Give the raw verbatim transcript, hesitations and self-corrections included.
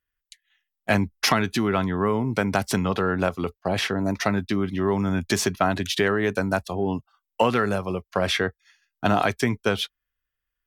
And trying to do it on your own, then that's another level of pressure. And then trying to do it on your own in a disadvantaged area, then that's a whole other level of pressure. And I think that